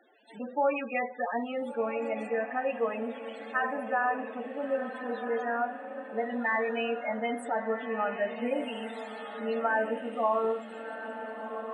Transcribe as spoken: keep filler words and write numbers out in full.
before you get the onions going and the curry going, have this done, put it in the refrigerator, let it marinate, and then start working on the gravy. Meanwhile, this is all